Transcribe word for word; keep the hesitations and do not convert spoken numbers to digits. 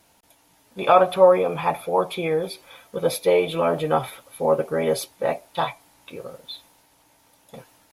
The auditorium had four tiers, with a stage large enough for the greatest spectaculars.